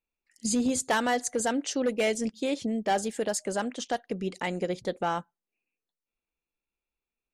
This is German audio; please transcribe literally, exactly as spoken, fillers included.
Sie hieß damals Gesamtschule Gelsenkirchen, da sie für das gesamte Stadtgebiet eingerichtet war.